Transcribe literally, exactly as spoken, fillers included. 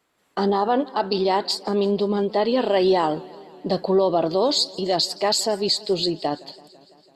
Anaven abillats amb indumentària reial, de color verdós i d'escassa vistositat.